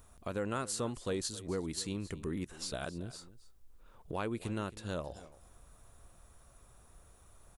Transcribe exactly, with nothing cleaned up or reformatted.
Are there not some places where we seem to breathe sadness? Why we cannot tell.